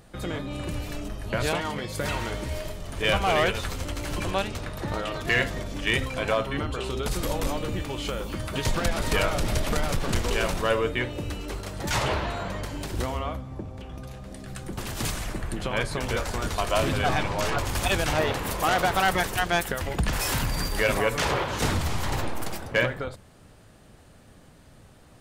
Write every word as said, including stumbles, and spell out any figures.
To me. Yeah, yeah. Stay on me, stay on me. Yeah, I'm alright. Somebody? Here, G, I dropped you. Remember, so this is all other people's shit. Just spray out, spray yeah. out, spray out from me. Yeah, right with you. Going up. Nice, nice. Nice. My bad, I didn't have it. Not even height. On our back, on our back, on our back. Careful. We got him, we got him. Okay.